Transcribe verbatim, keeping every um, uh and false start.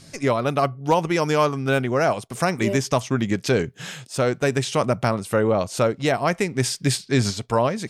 the island. I'd rather be on the island than anywhere else. But frankly, yeah. this stuff's really good too. So they, they strike that balance very well. So yeah, I think this this is a surprise.